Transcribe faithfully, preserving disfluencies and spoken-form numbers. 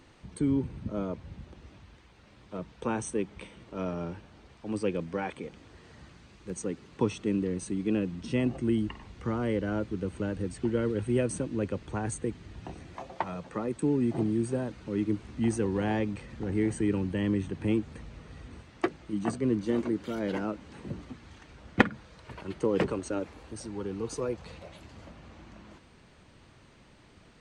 two uh, uh, plastic, uh, almost like a bracket that's like pushed in there. So you're gonna gently pry it out with a flathead screwdriver. If you have something like a plastic uh, pry tool, you can use that, or you can use a rag right here so you don't damage the paint. You're just gonna gently pry it out until it comes out. This is what it looks like.